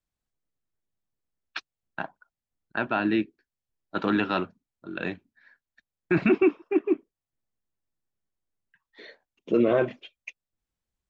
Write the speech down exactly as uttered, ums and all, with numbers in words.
لا، عيب عليك. هتقول لي غلط ولا ايه؟ انا عارف.